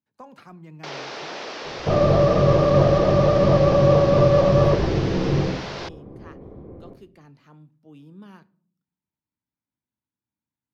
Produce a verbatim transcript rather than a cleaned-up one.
ต้องทำยังไงค่ะก็คือการทำปุ๋ยหมัก